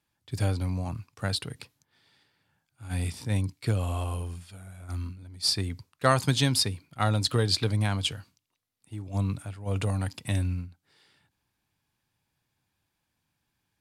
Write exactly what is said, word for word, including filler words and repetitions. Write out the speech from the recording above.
two thousand one, Prestwick. I think of, um, let me see, Garth McGimsey, Ireland's greatest living amateur. He won at Royal Dornoch in